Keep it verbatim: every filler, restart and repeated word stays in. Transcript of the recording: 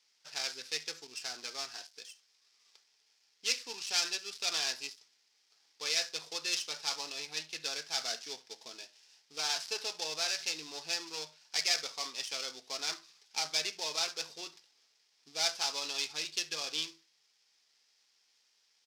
طرز فکر فروشندگان هستش. یک فروشنده دوستان عزیز باید به خودش و توانایی هایی که داره توجه بکنه و سه تا باور خیلی مهم رو اگر بخوام اشاره بکنم، اولی باور به خود و توانایی هایی که داریم،